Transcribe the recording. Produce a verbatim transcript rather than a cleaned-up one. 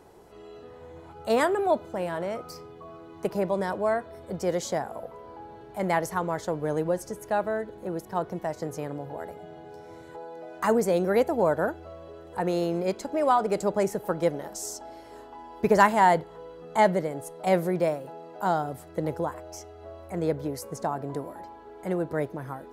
Animal Planet, the cable network, did a show, and that is how Marshall really was discovered. It was called Confessions Animal Hoarding. I was angry at the hoarder. I mean, it took me a while to get to a place of forgiveness because I had evidence every day of the neglect and the abuse this dog endured, and it would break my heart.